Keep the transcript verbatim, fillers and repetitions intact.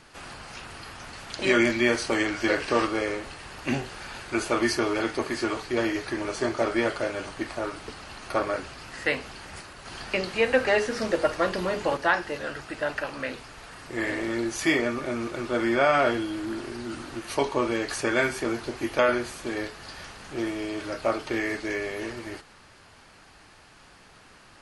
Y hoy en día soy el director de, del servicio de electrofisiología y estimulación cardíaca en el Hospital Carmel. Sí. Entiendo que ese es un departamento muy importante en el Hospital Carmel. Eh, sí, en, en, en realidad el, el foco de excelencia de este hospital es eh, eh, la parte de, de